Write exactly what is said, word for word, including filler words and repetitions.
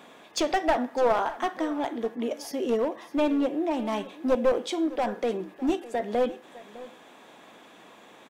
Chịu tác động của áp cao lạnh lục địa suy yếu nên những ngày này nhiệt độ chung toàn tỉnh nhích dần lên.